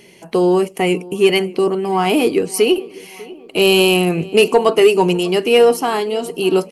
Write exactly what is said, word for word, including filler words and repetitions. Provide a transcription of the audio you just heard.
todo está, gira en torno a ellos, ¿sí? Eh, mi- como te digo, mi niño tiene dos años y los